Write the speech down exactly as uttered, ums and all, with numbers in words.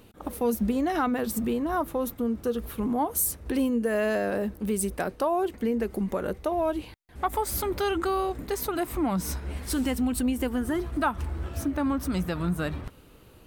A fost bine, a mers bine, a fost un târg frumos, plin de vizitatori, plin de cumpărători. A fost un târg destul de frumos. Sunteți mulțumiți de vânzări? Da, suntem mulțumiți de vânzări.